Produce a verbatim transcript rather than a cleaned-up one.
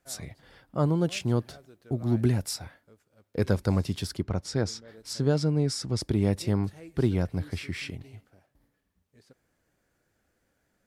оно начнет углубляться. Это автоматический процесс, связанный с восприятием приятных ощущений.